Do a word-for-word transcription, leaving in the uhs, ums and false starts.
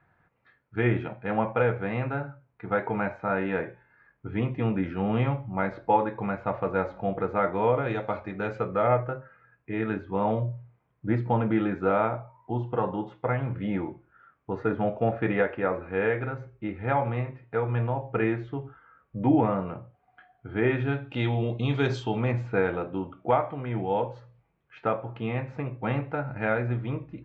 Vejam, é uma pré-venda que vai começar aí, aí vinte e um de junho, mas pode começar a fazer as compras agora e a partir dessa data eles vão disponibilizar os produtos para envio. Vocês vão conferir aqui as regras e realmente é o menor preço do ano. Veja que o inversor Mencela do quatro mil watts está por quinhentos e cinquenta reais e vinte